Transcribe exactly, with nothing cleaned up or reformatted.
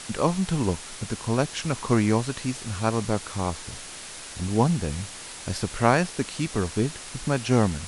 and often to look at the collection of curiosities in Heidelberg Castle, and one day I surprised the keeper of it with my German,